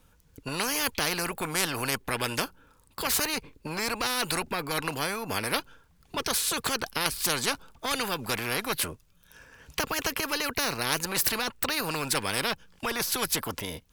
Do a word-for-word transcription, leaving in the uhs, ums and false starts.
नयाँ टाइलहरूको मेल हुने प्रबन्ध कसरी निर्बाध रूपमा गर्नुभयो भनेर म त सुखद आश्चर्य अनुभव गरिरहेको छु। तपाईँ त केवल एउटा राजमिस्त्री मात्रै हुनुहुन्छ भनेर मैले सोचेको थिएँ।